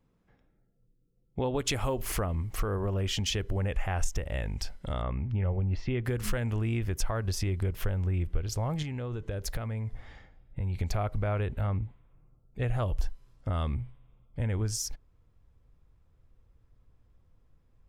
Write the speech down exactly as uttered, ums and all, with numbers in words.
well, what you hope from for a relationship when it has to end. Um, you know, when you see a good friend leave, it's hard to see a good friend leave. But as long as you know that that's coming and you can talk about it, um, it helped. Um, and it was...